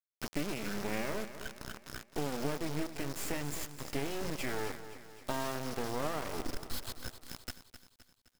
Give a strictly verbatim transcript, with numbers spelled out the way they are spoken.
being there, or whether you can sense danger on the ride.